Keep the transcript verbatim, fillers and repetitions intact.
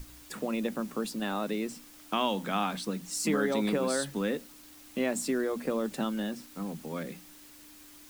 twenty different personalities. Oh gosh, like serial killer. Split. Yeah, serial killer Tumnus. Oh boy.